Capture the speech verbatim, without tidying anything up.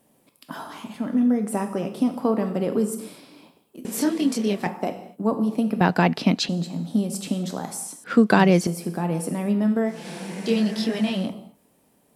oh, I don't remember exactly. I can't quote him, but it was something to the effect that what we think about God can't change him. He is changeless. Who God is is who God is. And I remember during the Q and A,